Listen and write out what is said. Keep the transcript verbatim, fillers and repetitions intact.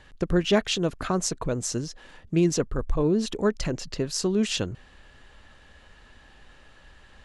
The projection of consequences means a proposed or tentative solution.